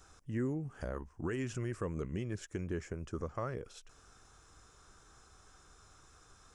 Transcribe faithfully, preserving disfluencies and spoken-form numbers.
You have raised me from the meanest condition to the highest.